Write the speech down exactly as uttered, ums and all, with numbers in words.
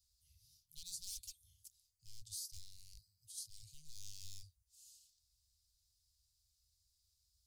What is knocking? Uh, just, uh, just knocking. Uh,